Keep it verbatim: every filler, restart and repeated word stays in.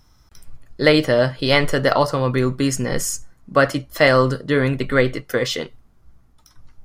Later he entered the automobile business, but it failed during the Great Depression.